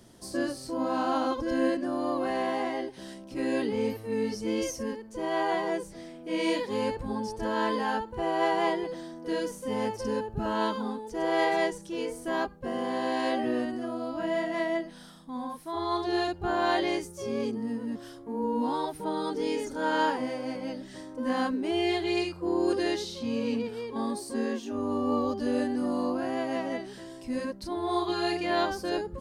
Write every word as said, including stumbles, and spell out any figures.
Ce soir de Noël, que les fusils se taisent et répondent à l'appel de cette parenthèse qui s'appelle Noël. Enfant de Palestine ou enfant d'Israël, d'Amérique ou de Chine, en ce jour de Noël, que ton regard se